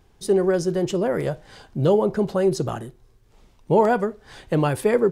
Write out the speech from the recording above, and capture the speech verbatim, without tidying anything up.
in a residential area, no one complains about it. Moreover, and my favorite